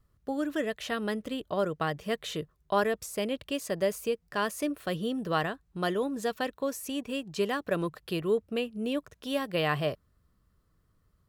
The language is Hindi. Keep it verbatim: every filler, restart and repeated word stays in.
पूर्व रक्षा मंत्री और उपाध्यक्ष और अब सीनेट के सदस्य कासिम फ़हीम द्वारा मलोम ज़फ़र को सीधे जिला प्रमुख के रूप में नियुक्त किया गया है।